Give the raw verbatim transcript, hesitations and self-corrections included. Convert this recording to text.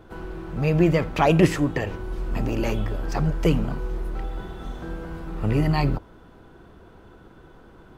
Maybe they've tried to shoot her, maybe leg, something. No? Only then I